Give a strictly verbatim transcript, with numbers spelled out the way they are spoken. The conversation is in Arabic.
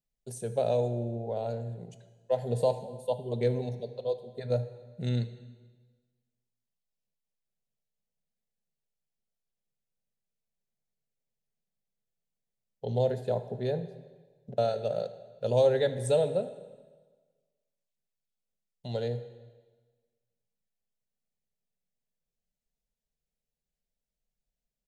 بس بقى ومش راح لصاحبه، صاحبه جايب له مخدرات وكده. امم. عمارة يعقوبيان. ده ده ده اللي هو رجع بالزمن ده؟ امال ايه؟